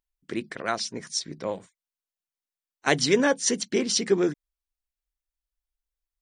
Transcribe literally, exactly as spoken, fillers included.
прекрасных цветов. А двенадцать персиковых